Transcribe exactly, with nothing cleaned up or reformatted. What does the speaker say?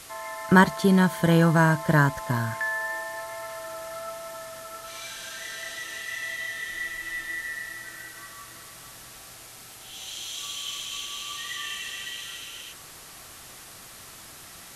Martina Frejová Krátká.